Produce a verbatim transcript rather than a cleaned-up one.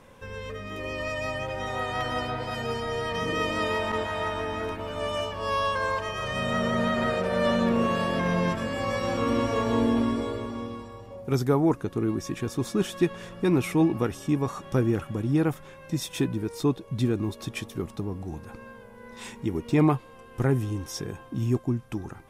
Разговор, который вы сейчас услышите, я нашел в архивах «Поверх барьеров» тысяча девятьсот девяносто четвёртого года. Его тема – провинция, ее культура.